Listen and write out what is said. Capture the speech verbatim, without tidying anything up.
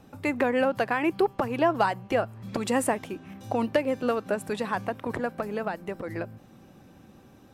बाबतीत घडलं होतं का? आणि तू पहिलं वाद्य तुझ्यासाठी कोणतं घेतलं होतंस? तुझ्या हातात कुठलं पहिलं वाद्य पडलं?